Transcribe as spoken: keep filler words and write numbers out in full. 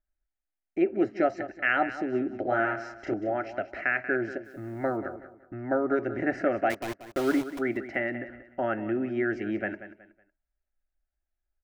It was just an absolute blast to watch the Packers murder, murder the Minnesota Vikings thirty-three to ten on New Year's Eve. And